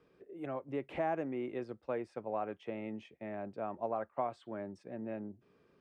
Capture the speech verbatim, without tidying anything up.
you know, the academy is a place of a lot of change and um, a lot of crosswinds. And then